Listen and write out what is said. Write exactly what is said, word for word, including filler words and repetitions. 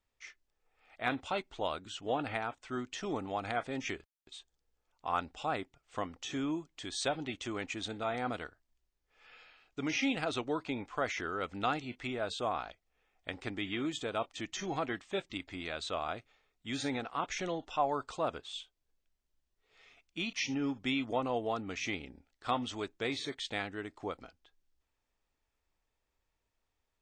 and pipe plugs one half through two and one half inches, on pipe from two to seventy-two inches in diameter. The machine has a working pressure of ninety P S I and can be used at up to two hundred fifty P S I using an optional power clevis. Each new B one oh one machine comes with basic standard equipment.